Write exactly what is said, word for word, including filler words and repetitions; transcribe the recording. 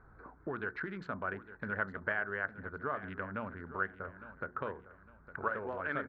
Or they're treating somebody and they're having a bad reaction to the drug, and you don't know until you break the, the code. Right. Well, and